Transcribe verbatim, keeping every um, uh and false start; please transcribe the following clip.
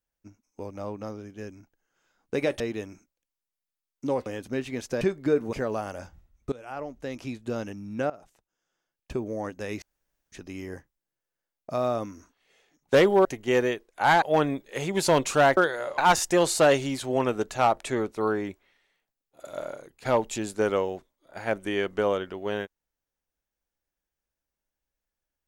Well, no, no, they didn't. They got State in Northlands, Michigan State, too good with Carolina, but I don't think he's done enough to warrant the A C C of the year. Um, they were to get it. I on he was on track. I still say he's one of the top two or three uh, coaches that'll have the ability to win it.